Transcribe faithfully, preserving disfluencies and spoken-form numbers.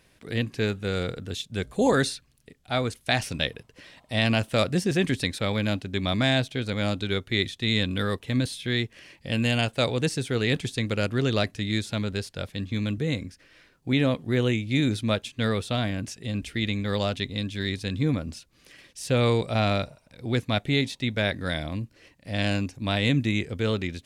into the, the the course, I was fascinated. And I thought, this is interesting. So I went on to do my master's. I went on to do a P H D in neurochemistry. And then I thought, well, this is really interesting, but I'd really like to use some of this stuff in human beings. We don't really use much neuroscience in treating neurologic injuries in humans. So uh, with my P H D background and my M D ability to